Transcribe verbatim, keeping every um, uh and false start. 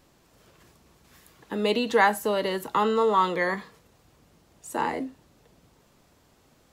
a midi dress, so it is on the longer side.